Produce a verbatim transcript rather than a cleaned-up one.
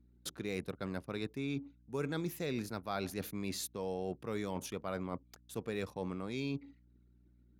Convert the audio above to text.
creator καμιά φορά, γιατί μπορεί να μην θέλεις να βάλεις διαφημίσεις στο προϊόν σου, για παράδειγμα, στο περιεχόμενο, ή